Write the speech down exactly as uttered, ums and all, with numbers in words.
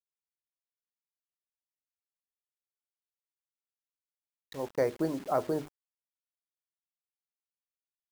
Ok, quindi, ah, quindi